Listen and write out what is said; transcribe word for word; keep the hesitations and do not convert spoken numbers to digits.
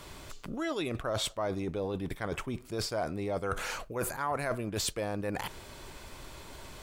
really impressed by the ability to kind of tweak this, that, and the other without having to spend an